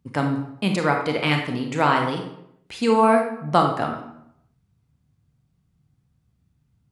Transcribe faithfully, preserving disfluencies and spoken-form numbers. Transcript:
"Bunkum," interrupted Anthony dryly. "Pure bunkum."